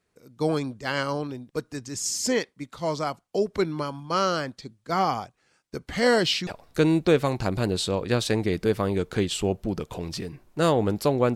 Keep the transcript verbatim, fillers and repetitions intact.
going down, and but the descent, because I've opened my mind to God, the parachute. 跟对方谈判的时候，要先给对方一个可以说不的空间。那我们纵观